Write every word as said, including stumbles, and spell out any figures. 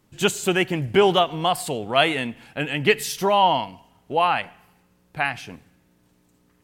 just so they can build up muscle, right, and, and, and get strong. Why? Passion.